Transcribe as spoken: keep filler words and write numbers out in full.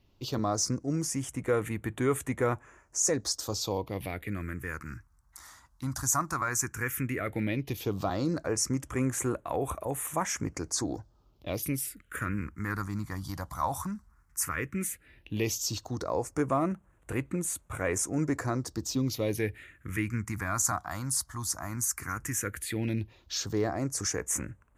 gleichermaßen umsichtiger wie bedürftiger Selbstversorger wahrgenommen werden. Interessanterweise treffen die Argumente für Wein als Mitbringsel auch auf Waschmittel zu. Erstens kann mehr oder weniger jeder brauchen. Zweitens lässt sich gut aufbewahren. Drittens preisunbekannt bzw. wegen diverser eins plus eins Gratisaktionen schwer einzuschätzen.